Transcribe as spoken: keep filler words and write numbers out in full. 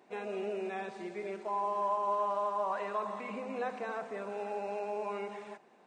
الناس بلقاء ربهم لكافرون